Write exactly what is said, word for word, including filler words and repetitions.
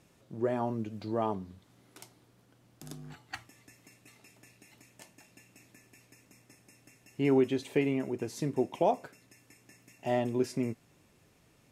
round drum. Here we're just feeding it with a simple clock and listening.